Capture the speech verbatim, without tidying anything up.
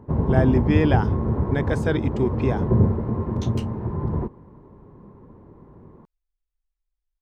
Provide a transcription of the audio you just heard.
Lalibela na ƙasar Ethiopia.